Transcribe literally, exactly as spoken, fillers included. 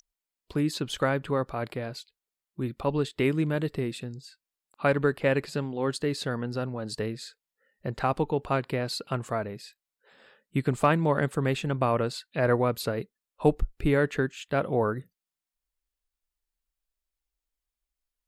Please subscribe to our podcast. We publish daily meditations, Heidelberg Catechism Lord's Day sermons on Wednesdays, and topical podcasts on Fridays. You can find more information about us at our website, hope p r church dot org.